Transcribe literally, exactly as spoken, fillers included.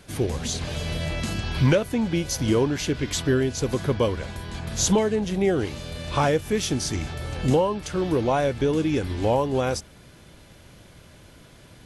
Force. Nothing beats the ownership experience of a Kubota. Smart engineering, high efficiency, long-term reliability, and long-lasting